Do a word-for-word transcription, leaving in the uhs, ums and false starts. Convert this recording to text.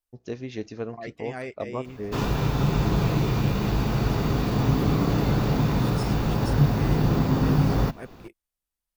Não teve jeito, tiveram que tem, aí, aí... bater. É porque